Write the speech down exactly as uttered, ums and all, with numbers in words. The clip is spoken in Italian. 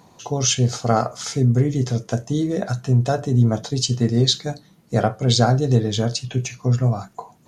Scorse fra febbrili trattative, attentati di matrice tedesca e rappresaglie dell'esercito cecoslovacco.